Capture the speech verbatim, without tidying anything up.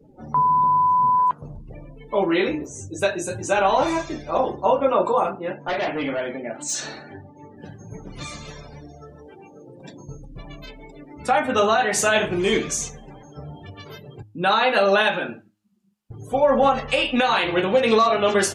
Oh, really? Is, is that is that is that all I have to? Oh, oh no no, go on. Yeah. I can't think of anything else. Time for the lighter side of the news. nine eleven. four one eight nine were the winning lotto numbers.